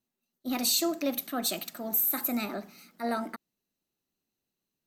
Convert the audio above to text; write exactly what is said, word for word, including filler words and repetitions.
He had a short-lived project called Satanel along